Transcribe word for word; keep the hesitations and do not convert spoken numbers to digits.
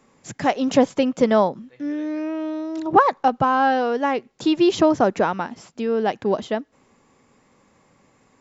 It's quite interesting to know. Mm, what about like T V shows or dramas? Do you like to watch them?